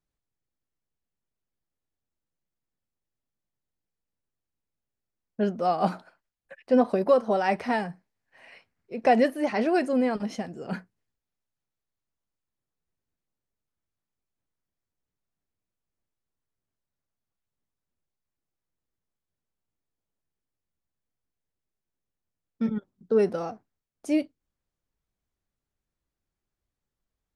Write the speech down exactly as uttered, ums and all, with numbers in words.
是的，真的回过头来看，感觉自己还是会做那样的选择。嗯，对的。基